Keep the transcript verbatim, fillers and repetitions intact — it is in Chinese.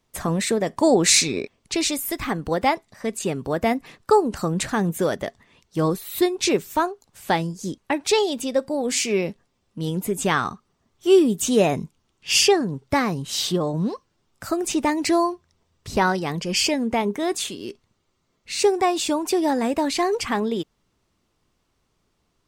丛书的故事，这是斯坦伯丹和简伯丹共同创作的，由孙志芳翻译。而这一集的故事名字叫遇见圣诞熊。空气当中飘扬着圣诞歌曲，圣诞熊就要来到商场里。